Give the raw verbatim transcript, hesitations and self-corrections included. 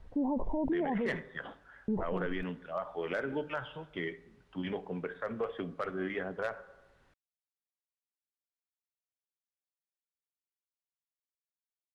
de emergencia. Ahora viene un trabajo de largo plazo que estuvimos conversando hace un par de días atrás.